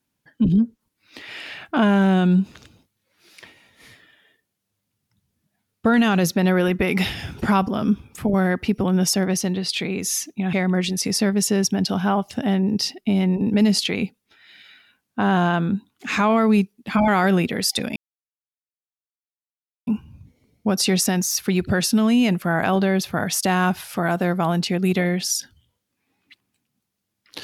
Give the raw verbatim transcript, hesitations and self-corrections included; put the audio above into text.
Mhm. Um Burnout has been a really big problem for people in the service industries, you know, care emergency services, mental health, and in ministry. Um, how are we, how are our leaders doing? What's your sense for you personally and for our elders, for our staff, for other volunteer leaders?